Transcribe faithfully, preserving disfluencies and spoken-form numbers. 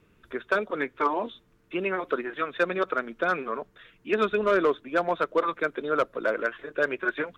que están conectados tienen autorización, se han venido tramitando, ¿no? Y eso es uno de los, digamos, acuerdos que han tenido la, la, la Junta de Administración